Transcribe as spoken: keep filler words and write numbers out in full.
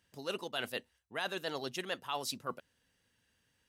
political benefit rather than a legitimate policy purpose.